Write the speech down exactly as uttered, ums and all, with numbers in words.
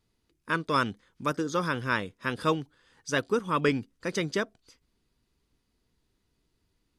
an toàn và tự do hàng hải, hàng không, giải quyết hòa bình các tranh chấp,